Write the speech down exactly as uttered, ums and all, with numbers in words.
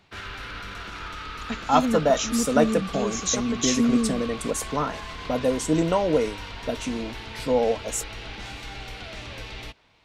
After that, you select a point and you basically turn it into a spline. But there is really no way that you draw a spline.